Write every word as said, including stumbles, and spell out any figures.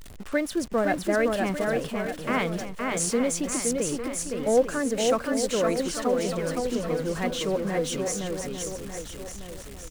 Prince was brought Prince up very carefully, carefully, and, and as soon as he could speak, speak, all kinds of all shocking kinds stories were told to him of people who had short noses.